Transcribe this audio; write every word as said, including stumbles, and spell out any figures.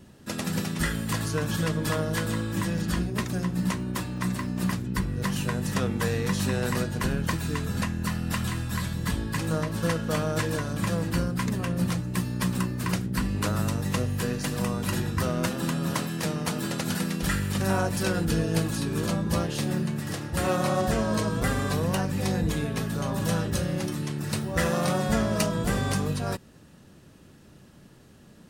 Possession of a mind is an evil thing. The transformation with energy too. Not the body of a man from Earth. Not the face the one you love. I turned into a Martian. Oh, I can't even call my name. Oh,